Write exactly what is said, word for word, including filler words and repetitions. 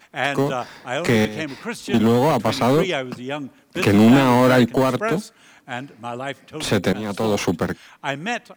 que y luego ha pasado que en una hora y cuarto se tenía todo súper